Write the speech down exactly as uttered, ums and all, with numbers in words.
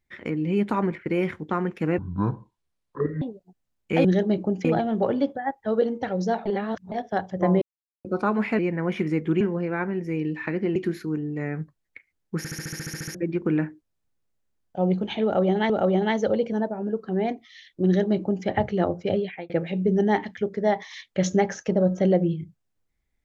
اللي هي طعم الفراخ وطعم الكباب ده. ايوه ايوه، من غير ما يكون فيه. ايمن بقول لك بقى التوابل اللي انت عاوزاها كلها ف- فتمام. يبقى طعمه حلو، هي النواشف زي الدورين، وهيبقى عامل زي الحاجات الليتوس وال والحاجات دي كلها. او بيكون حلو قوي يعني انا او يعني انا عايزه اقول لك ان انا بعمله كمان من غير ما يكون في اكله او في اي حاجه. بحب ان انا اكله كده كسناكس كده بتسلى بيها.